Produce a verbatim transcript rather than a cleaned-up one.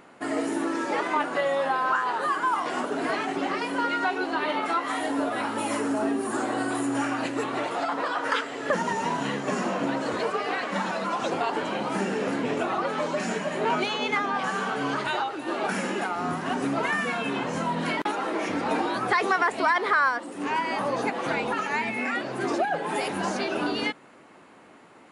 Zeig mal, was du anhast. Also, ich habe zwei Kleider an, so schön.